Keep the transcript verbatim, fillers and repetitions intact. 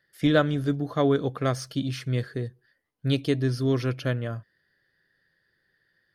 Chwilami wybuchały oklaski i śmiechy, niekiedy złorzeczenia.